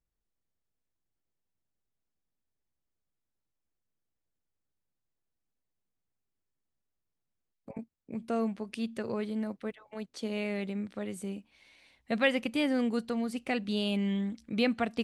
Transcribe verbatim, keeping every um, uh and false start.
Un- Todo un poquito, oye, no, pero muy chévere, me parece, me parece que tienes un gusto musical bien, bien particular.